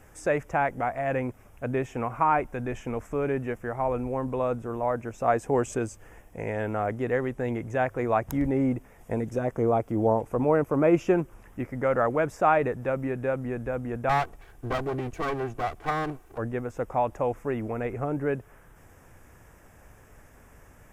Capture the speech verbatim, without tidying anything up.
safe tack by adding additional height, additional footage if you're hauling warm bloods or larger size horses, and uh, get everything exactly like you need and exactly like you want. For more information, you can go to our website at w w w dot double d trailers dot com or give us a call toll free, one eight hundred